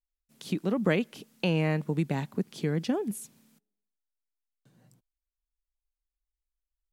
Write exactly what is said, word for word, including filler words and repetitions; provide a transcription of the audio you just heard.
cute little break, and we'll be back with Kira Jones.